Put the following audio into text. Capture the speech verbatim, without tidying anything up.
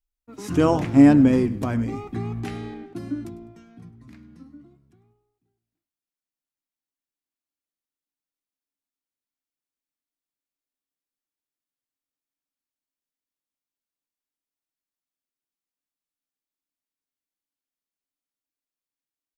Still handmade by me.